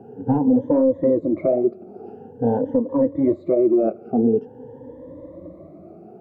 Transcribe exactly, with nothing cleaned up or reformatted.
Department of Foreign Affairs and Trade, uh, from I P Australia, from the